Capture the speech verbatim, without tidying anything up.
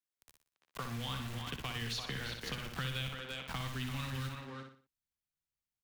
from one by your Spirit. So I pray that however you want to work,